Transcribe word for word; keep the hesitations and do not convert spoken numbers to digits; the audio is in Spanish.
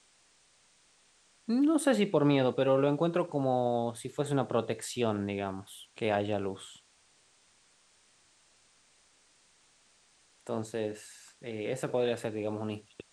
No sé si por miedo, pero lo encuentro como si fuese una protección, digamos, que haya luz. Entonces, eh, esa podría ser, digamos, una institución.